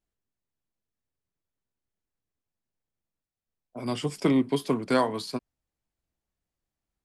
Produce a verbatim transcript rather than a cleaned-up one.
انا شفت البوستر بتاعه بس.